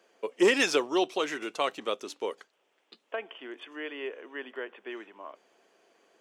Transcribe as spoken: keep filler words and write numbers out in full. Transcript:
It is a real pleasure to talk to you about this book. Thank you. It's really, really great to be with you, Mark.